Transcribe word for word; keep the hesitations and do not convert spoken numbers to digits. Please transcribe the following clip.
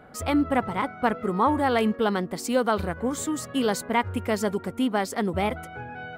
Hem preparat per promoure la implementació dels recursos i les pràctiques educatives en obert